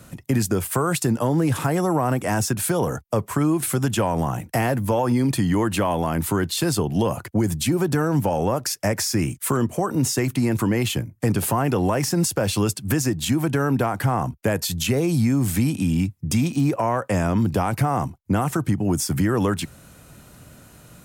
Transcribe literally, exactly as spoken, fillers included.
It is the first and only hyaluronic acid filler approved for the jawline. Add volume to your jawline for a chiseled look with Juvederm Volux X C. For important safety information and to find a licensed specialist, visit Juvederm dot com. That's J U V E D E R M dot com. Not for people with severe allergic...